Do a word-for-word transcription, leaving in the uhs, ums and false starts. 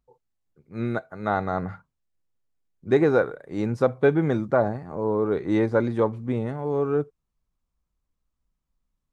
न- ना ना ना। देखिए सर, इन सब पे भी मिलता है और ये सारी जॉब्स भी हैं। और